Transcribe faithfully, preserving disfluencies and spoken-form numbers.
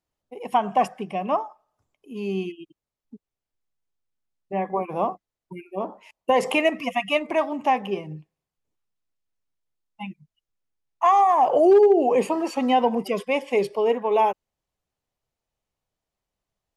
Eh, fantástica, ¿no? Y de acuerdo, de acuerdo. Entonces, ¿quién empieza? ¿Quién pregunta a quién? Venga. ¡Ah! ¡Uh! Eso lo he soñado muchas veces, poder volar.